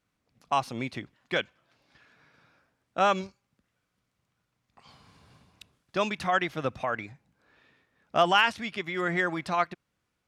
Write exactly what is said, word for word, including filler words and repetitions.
Awesome, me too. Good. Um, don't be tardy for the party. Uh, last week, if you were here, we talked